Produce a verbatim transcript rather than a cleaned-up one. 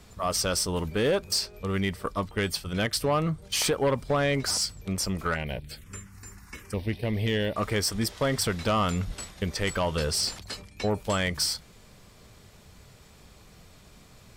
Process a little bit. What do we need for upgrades for the next one? Shitload of planks and some granite. So if we come here, okay, so these planks are done. We can take all this. Four planks.